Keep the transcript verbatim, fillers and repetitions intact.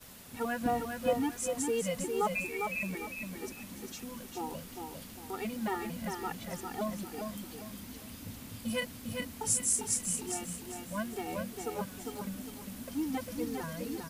However, he had never succeeded in loving a woman as much as a children, or any man as much as an elder. He had, he had lost sixty when one day someone told him, "Have you never been married?"